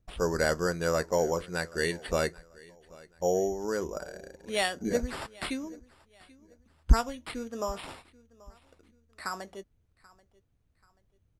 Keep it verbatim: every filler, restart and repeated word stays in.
or whatever, and they're like, oh, it wasn't that great. It's like, oh, really? Yeah, yeah. There was two, probably two of the most commented